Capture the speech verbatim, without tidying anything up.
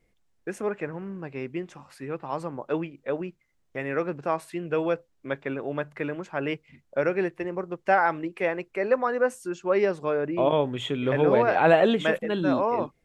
لسه بقولك يعني هم جايبين شخصيات عظمه قوي قوي. يعني الراجل بتاع الصين دوت ما كلم وما اتكلموش عليه. الراجل التاني برضو بتاع امريكا يعني اتكلموا عليه بس شويه صغيرين. اه مش اللي اللي هو يعني، هو على الاقل ما شفنا انت ال... ال- اه